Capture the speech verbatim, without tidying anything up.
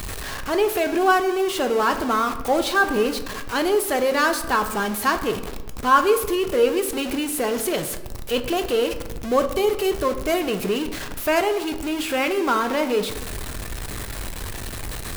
અને ફેબ્રુઆરીની શરૂઆતમાં ઓછા ભેજ અને સરેરાશ તાપમાન સાથે બાવીસથી ત્રેવીસ ડિગ્રી સેલ્સિયસ એટલે કે બોતેર કે તોતેર ડિગ્રી ફેરનહીટની શ્રેણીમાં રહે છે.